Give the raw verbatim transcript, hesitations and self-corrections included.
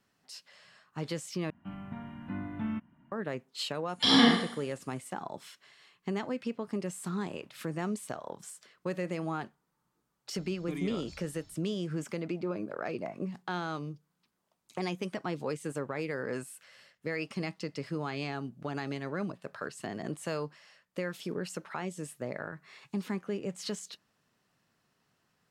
I just, you know, I show up authentically as myself. And that way people can decide for themselves whether they want to be with me, because it's me who's going to be doing the writing. Um, and I think that my voice as a writer is very connected to who I am when I'm in a room with the person. And so there are fewer surprises there. And frankly, it's just